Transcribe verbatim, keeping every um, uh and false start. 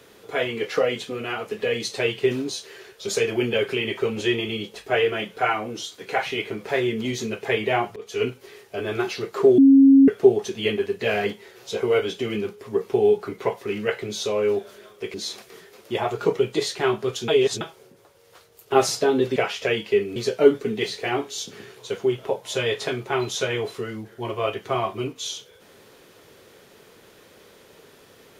paying a tradesman out of the day's take-ins. So say the window cleaner comes in and you need to pay him eight pounds, the cashier can pay him using the paid out button, and then that's recorded report at the end of the day, so whoever's doing the report can properly reconcile the. You have a couple of discount buttons as standard. The cash take-in, these are open discounts, so if we pop say a ten pound sale through one of our departments,